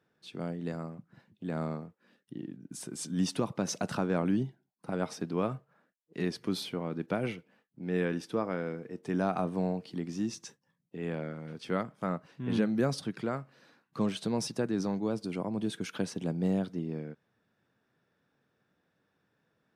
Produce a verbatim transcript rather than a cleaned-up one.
Tu vois, il est un, il a un, il, l'histoire passe à travers lui, à travers ses doigts, et elle se pose sur des pages. Mais l'histoire euh, était là avant qu'il existe. Et euh, tu vois, enfin, mmh. et j'aime bien ce truc-là. Quand justement, si t'as des angoisses de genre, oh mon Dieu, ce que je crée, c'est de la merde et euh,